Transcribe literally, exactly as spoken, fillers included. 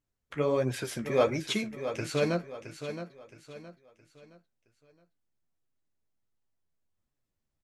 ejemplo, en ese sentido, Avicii, ¿te suena? ¿Te suena? ¿Te suena? ¿Te suena?